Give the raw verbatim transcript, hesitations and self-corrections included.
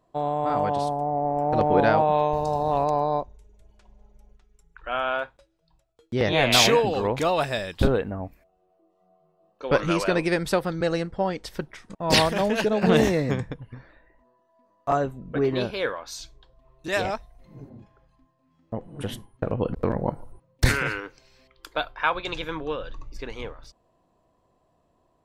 Wow, I just teleported out. Uh, yeah, yeah, no, sure, go ahead. Do it now. Go but on, he's going to give himself a million points for... Oh, no one's going to win. I've win. Can you hear us? Yeah. yeah. Oh, just teleported the wrong one. But how are we going to give him a word? He's going to hear us.